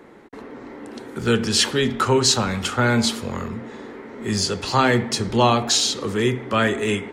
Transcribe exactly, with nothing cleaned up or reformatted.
The discrete cosine transform is applied to blocks of eight by eight